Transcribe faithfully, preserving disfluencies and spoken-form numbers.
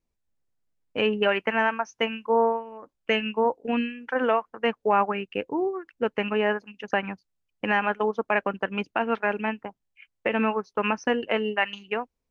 Eh, y ahorita nada más tengo, tengo un reloj de Huawei que uh, lo tengo ya desde muchos años y nada más lo uso para contar mis pasos realmente. Pero me gustó más el, el anillo